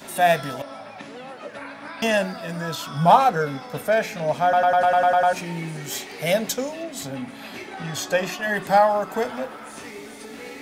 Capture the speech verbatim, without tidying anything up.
fabulous. And in this modern professional high use hand tools and use stationary power equipment,